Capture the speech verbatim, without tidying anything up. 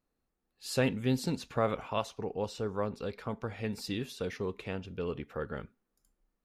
Saint Vincent's Private Hospital also runs a comprehensive social accountability program.